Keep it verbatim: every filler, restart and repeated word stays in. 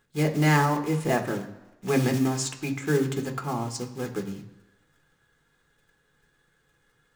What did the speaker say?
Yet now, if ever, women must be true to the cause of liberty.